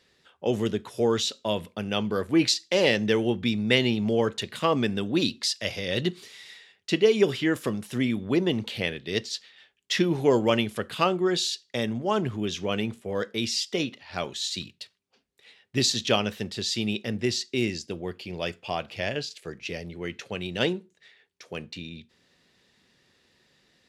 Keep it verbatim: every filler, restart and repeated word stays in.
over the course of a number of weeks, and there will be many more to come in the weeks ahead. Today, you'll hear from three women candidates, two who are running for Congress and one who is running for a state house seat. This is Jonathan Tassini, and this is the Working Life Podcast for January twenty-ninth, twenty